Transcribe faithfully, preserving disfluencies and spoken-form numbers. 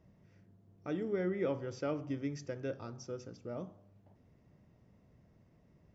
are you wary of yourself giving standard answers as well